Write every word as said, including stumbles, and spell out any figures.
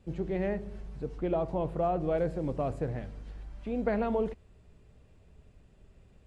बन चुके हैं, जबकि लाखों अफराद वायरस से मुतासिर हैं। चीन पहला मुल्क